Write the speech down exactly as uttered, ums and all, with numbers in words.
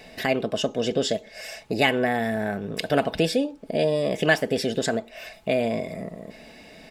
χάρη το ποσό που ζητούσε για να τον αποκτήσει. Ε, θυμάστε τι συζητούσαμε ε,